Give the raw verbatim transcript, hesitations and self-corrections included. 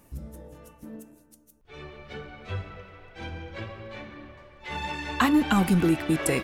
Einen Augenblick bitte.